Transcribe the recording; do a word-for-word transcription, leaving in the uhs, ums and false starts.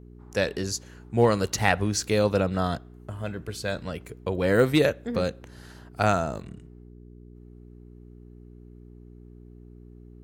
that is more on the taboo scale that I'm not one hundred percent like aware of yet, mm-hmm. but um